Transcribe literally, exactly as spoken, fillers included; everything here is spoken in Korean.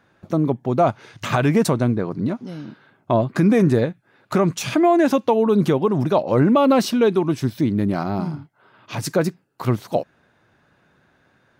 했던 것보다 다르게 저장되거든요. 네. 어 근데 이제 그럼 최면에서 떠오른 기억을 우리가 얼마나 신뢰도를 줄 수 있느냐. 음. 아직까지 그럴 수가 없.